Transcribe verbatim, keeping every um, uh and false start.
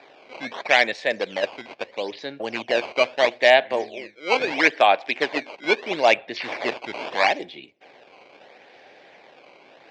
he's trying to send a message to Fosun when he does stuff like that. But what are your thoughts? Because it's looking like this is just a strategy.